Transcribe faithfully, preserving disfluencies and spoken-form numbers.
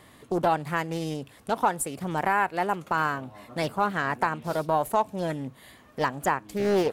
อุดรธานีนครศรีธรรมราชและลำปางในข้อหาตามพรบฟอกเงินหลังจากที่